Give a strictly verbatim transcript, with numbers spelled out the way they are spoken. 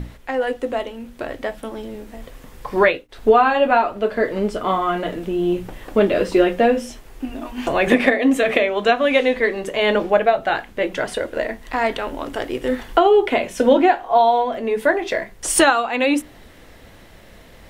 I like the bedding, but definitely a new bed. Great. What about the curtains on the windows? Do you like those? No. Don't like the curtains? Okay, we'll definitely get new curtains. And what about that big dresser over there? I don't want that either. Okay, so we'll get all new furniture. So I know you